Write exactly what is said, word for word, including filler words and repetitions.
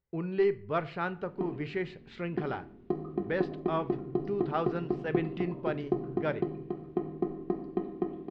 उनले वर्षान्तको विशेष श्रृङ्खला best of two thousand seventeen पनि गरे।